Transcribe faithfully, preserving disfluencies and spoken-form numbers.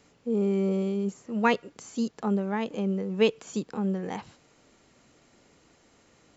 is white seat on the right and red seat on the left.